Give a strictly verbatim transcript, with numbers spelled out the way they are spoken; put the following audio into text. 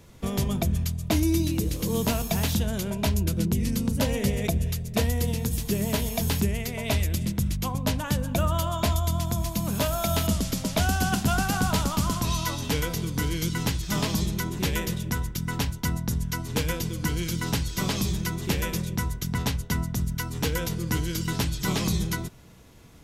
Feel the passion of the music. Dance, dance, dance all night long. Oh, oh, oh. Let the rhythm come catch you. Let the rhythm come catch you. Let the rhythm come.